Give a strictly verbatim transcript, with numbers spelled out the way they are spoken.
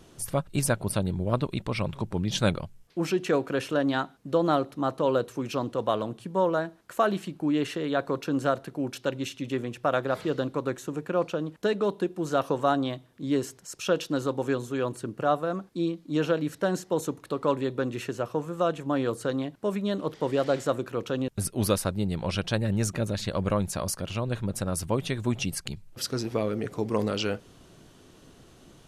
i zakłócaniem ładu i porządku publicznego. Użycie określenia Donald Matole, twój rząd to balonki bole kwalifikuje się jako czyn z artykułu czterdziesty dziewięć paragraf jeden kodeksu wykroczeń. Tego typu zachowanie jest sprzeczne z obowiązującym prawem i jeżeli w ten sposób ktokolwiek będzie się zachowywać, w mojej ocenie powinien odpowiadać za wykroczenie. Z uzasadnieniem orzeczenia nie zgadza się obrońca oskarżonych, mecenas Wojciech Wójcicki. Wskazywałem jako obrona, że